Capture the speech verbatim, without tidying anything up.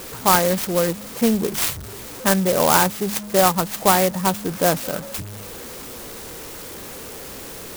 fires were extinguished, and the oasis fell as quiet as the desert.